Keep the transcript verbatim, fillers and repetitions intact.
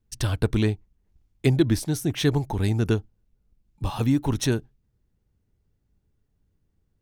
സ്റ്റാർട്ടപ്പിലെ എന്റെ ബിസിനസ്സ് നിക്ഷേപം കുറയുന്നത് ഭാവിയെക്കുറിച്ച്